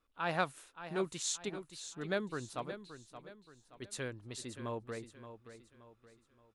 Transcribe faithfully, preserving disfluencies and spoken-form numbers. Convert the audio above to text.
I have no distinct remembrance of it, returned Missus Mowbray.